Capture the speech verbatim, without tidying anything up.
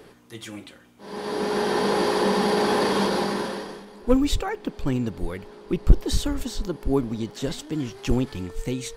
the jointer. When we start to plane the board, we put the surface of the board we had just finished jointing face